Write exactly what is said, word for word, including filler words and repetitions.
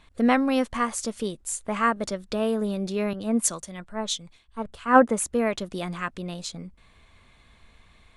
The memory of past defeats, the habit of daily enduring insult and oppression, had cowed the spirit of the unhappy nation.